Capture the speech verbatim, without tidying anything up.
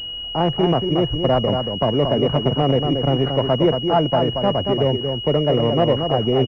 Ángel Martínez Prado, Pablo Calleja Fernández y Francisco Javier Álvarez Caballero fueron galardonados ayer